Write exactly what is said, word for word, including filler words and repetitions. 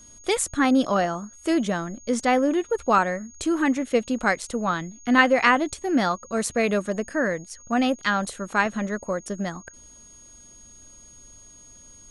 This piney oil, thujone, is diluted with water, two hundred fifty parts to one, and either added to the milk or sprayed over the curds, one eighth ounce for five hundred quarts of milk.